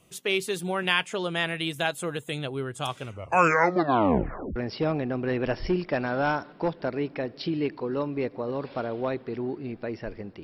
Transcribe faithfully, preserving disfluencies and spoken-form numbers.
spaces, more natural amenities, that sort of thing that we were talking about. En nombre de Brasil, Canadá, Costa Rica, Chile, Colombia, Ecuador, Paraguay, Perú y mi país Argentina.